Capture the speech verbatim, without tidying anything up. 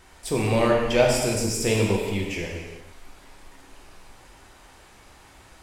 to a more just and sustainable future.